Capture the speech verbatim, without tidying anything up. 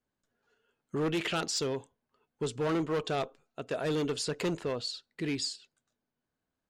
Rodi Kratso was born and brought up at the island of Zakynthos, Greece.